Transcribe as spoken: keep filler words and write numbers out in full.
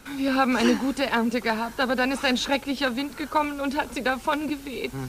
Wir haben eine gute Ernte gehabt, aber dann ist ein schrecklicher Wind gekommen und hat sie davon geweht. Hm.